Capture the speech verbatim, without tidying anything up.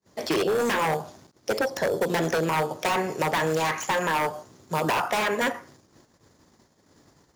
chuyển màu cái thuốc thử của mình từ màu cam, màu vàng nhạt sang màu màu đỏ cam á.